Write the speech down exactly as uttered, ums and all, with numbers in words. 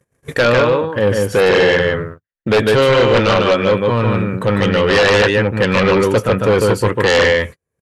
complicado, este, de hecho, bueno, hablando con, con mi novia, ella como que no le gusta tanto eso porque